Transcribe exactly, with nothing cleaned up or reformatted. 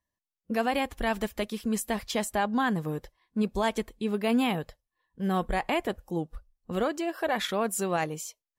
Говорят, правда, в таких местах часто обманывают, не платят и выгоняют. Но про этот клуб вроде хорошо отзывались.